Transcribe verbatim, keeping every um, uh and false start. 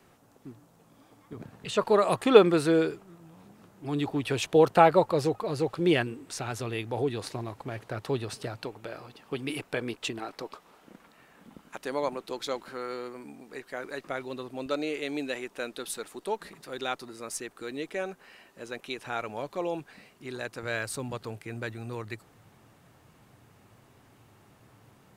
Jó. És akkor a különböző, mondjuk úgy, hogy sportágak, azok, azok milyen százalékban, hogy oszlanak meg? Tehát hogy osztjátok be, hogy, hogy mi éppen mit csináltok? Hát én magamról tudok csak egy pár gondolatot mondani. Én minden héten többször futok, itt ahogy látod ezen a szép környéken, ezen két-három alkalom, illetve szombatonként megyünk Nordic